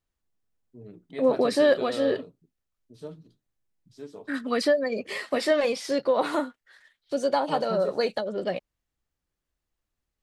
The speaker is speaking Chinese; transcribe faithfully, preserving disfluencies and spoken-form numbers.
嗯，因为我我它就是是我是个，你说你是说，我是没我是没试过，不知道它哦，它就的味道是怎样。